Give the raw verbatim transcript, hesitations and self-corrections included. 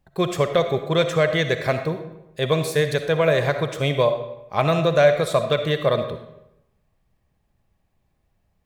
କୁ ଛୋଟ କୁକୁର ଛୁଆଟିଏ ଦେଖାନ୍ତୁ ଏବଂ ସେ ଯେତେବେଳେ ଏହାକୁ ଛୁଇଁବ ଆନନ୍ଦଦାୟକ ଶବ୍ଦଟିଏ କରନ୍ତୁ।